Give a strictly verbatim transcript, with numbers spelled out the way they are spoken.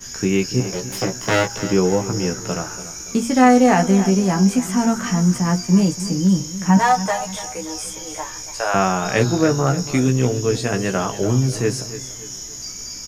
그에게 두려워함이었더라. 이스라엘의 아들들이 양식 사러 간 자 중에 있으니 가나안 땅에 기근이 있습니다. 자, 애굽에만 기근이 온 것이 아니라 온 세상